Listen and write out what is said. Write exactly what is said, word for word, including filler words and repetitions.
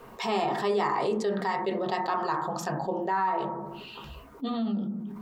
แผ่ขยายจนกลายเป็นวัฒกรรมหลักของสังคมได้อืม